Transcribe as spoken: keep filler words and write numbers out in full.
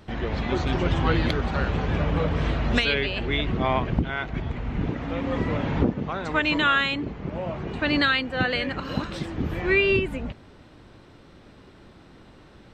Put too much money in retirement. Maybe. So we are at twenty-nine. twenty-nine, darling. Oh, it's freezing.